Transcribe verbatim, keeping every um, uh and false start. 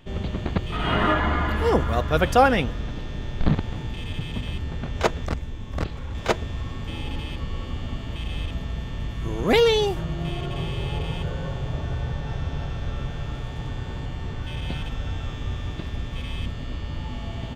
Oh, well, perfect timing. Really?